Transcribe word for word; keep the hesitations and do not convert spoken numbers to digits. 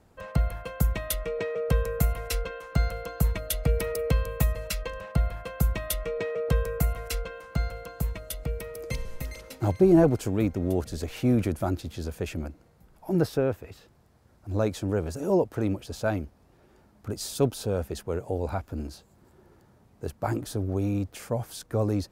Now, being able to read the water is a huge advantage as a fisherman. On the surface, and lakes and rivers, they all look pretty much the same, but it's subsurface where it all happens. There's banks of weed, troughs, gullies,